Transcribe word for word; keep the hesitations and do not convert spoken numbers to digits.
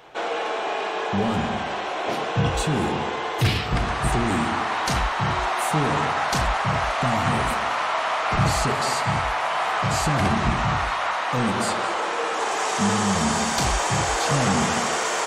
One, two, three, four, five, six, seven, eight, nine, ten.